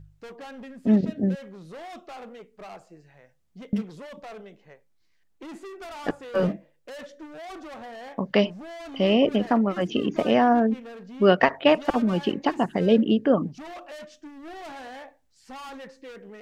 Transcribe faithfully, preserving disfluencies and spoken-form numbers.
तो condensation exothermic process है, ये एक्सोथर्मिक है। इसी तरह से ừ. H two O जो है ok thế thế xong rồi chị sẽ vừa cắt ghép xong rồi chị chắc là phải lên ý tưởng